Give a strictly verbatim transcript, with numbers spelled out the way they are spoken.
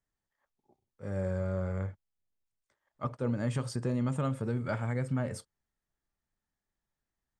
آه، اكتر من اي شخص تاني مثلا، فده بيبقى حاجه اسمها